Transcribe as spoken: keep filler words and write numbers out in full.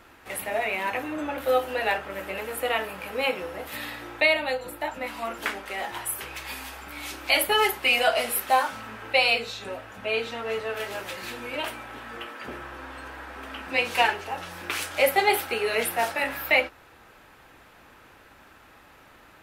Está bien, ahora mismo no me lo puedo acomodar porque tiene que ser alguien que me ayude, pero me gusta mejor como queda así. Este vestido está bello, bello, bello, bello, bello, mira. Me encanta. Este vestido está perfecto.